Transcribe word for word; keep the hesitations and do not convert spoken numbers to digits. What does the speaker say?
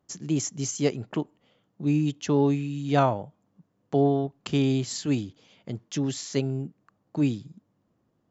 list this year include Wee Cho Yaw, Poh Kay Swee, and Choo Seng Quee.